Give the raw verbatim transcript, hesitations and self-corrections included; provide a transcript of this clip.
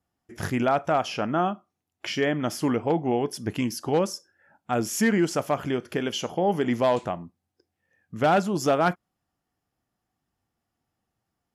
תחילת השנה כשהם נסעו להוגוורטס בקינגס קרוס, אז סיריוס הפך להיות כלב שחור וליווה אותם, ואז הוא זרק